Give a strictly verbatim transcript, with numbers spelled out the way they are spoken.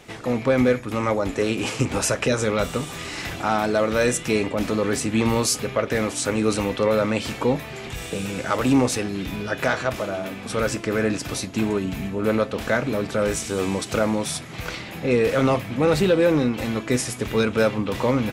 Como pueden ver, pues no me aguanté y lo saqué hace rato. Uh, la verdad es que en cuanto lo recibimos de parte de nuestros amigos de Motorola México, eh, abrimos el, la caja para pues ahora sí que ver el dispositivo y, y volverlo a tocar. La otra vez se los mostramos, eh, no, bueno sí lo vieron en, en lo que es este poder p d a punto com, en